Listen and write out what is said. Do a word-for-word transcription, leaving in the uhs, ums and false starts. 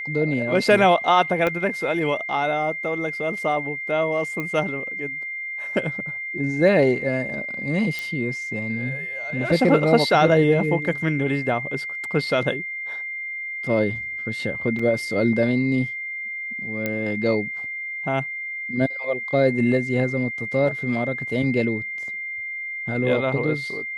دنيا باش اصلا. انا وقعتك، انا اديتك سؤال يوقع، انا قعدت اقول لك سؤال صعب وبتاع، هو اصلا سهل جدا. ازاي؟ آه، ماشي بس يعني انا يا فاكر باشا ان هو خش مقدار عليا، كبير. فكك مني ماليش دعوه، اسكت خش عليا. طيب خش خد بقى السؤال ده مني وجاوب. ها. من هو القائد الذي هزم التتار في معركة عين جالوت؟ هل يا هو لهو قطز اسود.